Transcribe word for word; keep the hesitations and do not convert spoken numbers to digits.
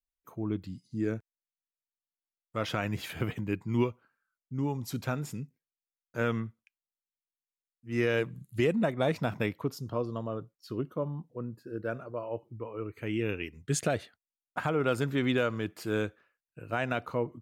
Kohle, die ihr wahrscheinlich verwendet, nur, nur um zu tanzen. Ähm, wir werden da gleich nach einer kurzen Pause nochmal zurückkommen und äh, dann aber auch über eure Karriere reden. Bis gleich. Hallo, da sind wir wieder mit äh, Rainer Ko-